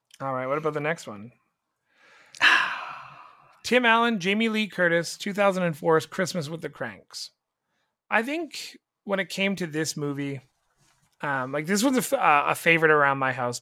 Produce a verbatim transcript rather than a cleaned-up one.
All right. What about the next one? Tim Allen, Jamie Lee Curtis, two thousand four's Christmas with the Cranks. I think when it came to this movie, um, like this was a, uh, a favorite around my house